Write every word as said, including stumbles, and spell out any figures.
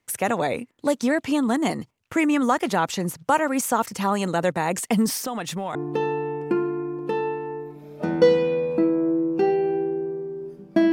getaway, like European linen, premium luggage options, buttery soft Italian leather bags, and so much more.